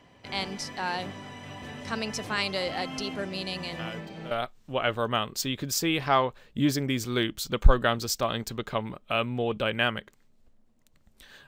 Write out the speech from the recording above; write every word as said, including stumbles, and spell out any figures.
and uh, coming to find a, a deeper meaning in uh, whatever amount. So you can see how using these loops, the programs are starting to become uh, more dynamic.